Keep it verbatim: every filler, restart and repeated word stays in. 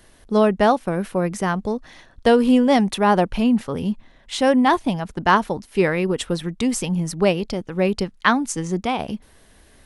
Lord Belpher, for example, though he limped rather painfully, showed nothing of the baffled fury which was reducing his weight at the rate of ounces a day.